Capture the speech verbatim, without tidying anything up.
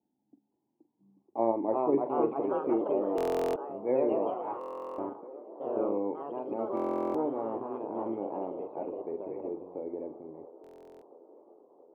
Um, our choices for twenty twenty-two are very well asked. So now if you hold on, I'm gonna um, add a space right here just so I get everything nice.